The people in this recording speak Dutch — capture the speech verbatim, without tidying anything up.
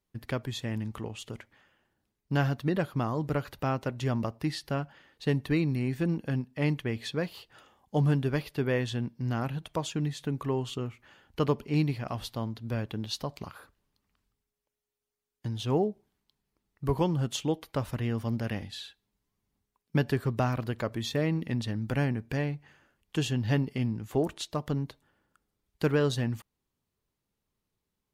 het Kapucijnenklooster. Na het middagmaal bracht pater Giambattista zijn twee neven een eindweegs weg om hun de weg te wijzen naar het Passionistenklooster dat op enige afstand buiten de stad lag. En zo begon het slottafereel van de reis. Met de gebaarde Kapucijn in zijn bruine pij tussen hen in voortstappend, terwijl zijn